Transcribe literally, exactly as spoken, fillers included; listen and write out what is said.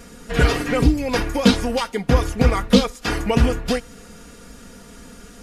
Now who wanna fuss so I can bust when I cuss? My look bring